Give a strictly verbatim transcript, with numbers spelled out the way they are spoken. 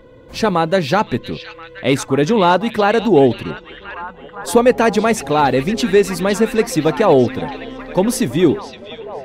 chamada jápeto. É escura de um lado e clara do outro. Sua metade mais clara é vinte vezes mais reflexiva que a outra. Como se viu,